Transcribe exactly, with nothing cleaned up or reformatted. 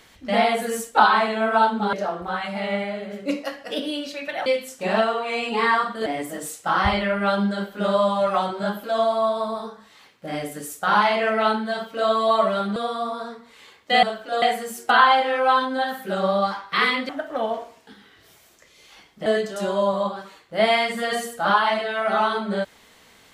There's a spider on my on my head. It's going out. There's a spider on the floor, on the floor. There's a spider on the floor, on the floor. There's a spider on the floor and on the floor. The door. There's a spider on the